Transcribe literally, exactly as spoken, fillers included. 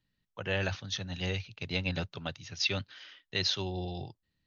cuáles eran las funcionalidades que querían en la automatización de su,